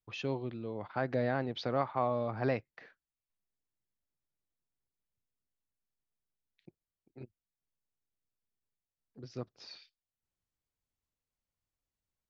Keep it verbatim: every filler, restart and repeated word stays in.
وشغل وحاجة يعني بصراحة هلاك. بالظبط.